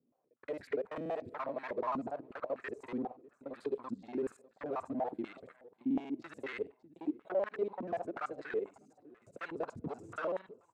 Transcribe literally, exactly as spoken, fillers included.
dias em relação ao vídeo e dizer que quando ele começa a fazer estamos à disposição